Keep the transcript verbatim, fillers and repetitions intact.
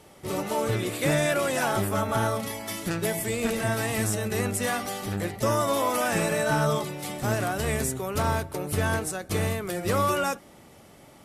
Como el ligero y afamado, de fina descendencia, el todo lo ha heredado. Agradezco la confianza que me dio la